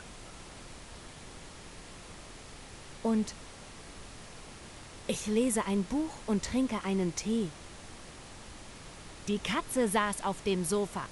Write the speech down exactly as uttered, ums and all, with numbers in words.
Und ich lese ein Buch und trinke einen Tee. Die Katze saß auf dem Sofa